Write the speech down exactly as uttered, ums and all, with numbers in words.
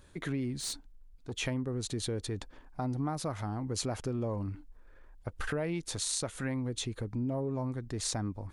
agrees. The chamber was deserted, and Mazarin was left alone, a prey to suffering which he could no longer dissemble.